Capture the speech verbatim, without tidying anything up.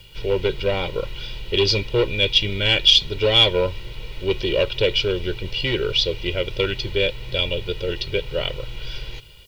four bit driver. It is important that you match the driver with the architecture of your computer. So if you have a thirty-two bit, download the thirty-two bit driver.